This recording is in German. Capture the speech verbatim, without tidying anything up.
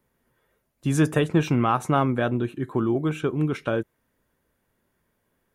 Diese technischen Maßnahmen werden durch ökologische Umgestaltung